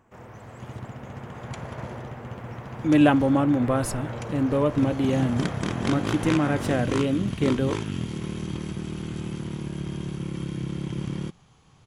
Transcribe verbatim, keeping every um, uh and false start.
milambo mar Mombasa en dho wath mar Diani ma kite marachar rieny kendo